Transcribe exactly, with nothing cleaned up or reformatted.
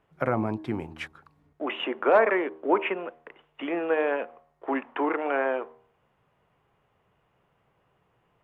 Роман Тюменчик. У сигары очень сильная культурная